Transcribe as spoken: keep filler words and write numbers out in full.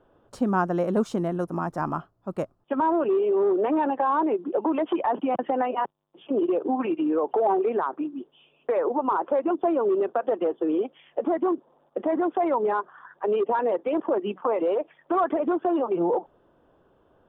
ထင်ပါတယ်လေအလုပ်ရှင်နဲ့လုပ်သမားကြားမှာဟုတ်ကဲ့ကျမတို့လေဟိုနိုင်ငံတကာကနေအခုလက်ရှိအာဆီယံဆယ်နိုင်ငံရှိနေတဲ့ဥပဒေတွေတော့ကိုအောင်လေးလာပြီးပြီကဲဥပမာအထည်ချုပ်စက်ရုံတွေနဲ့ပတ်သက်တယ်ဆိုရင်အထည်ချုပ်အထည်ချုပ်စက်ရုံများအနေထားနဲ့တင်းဖွဲ့စည်းဖွဲ့တယ်သူတို့အထည်ချုပ်စက်ရုံတွေကို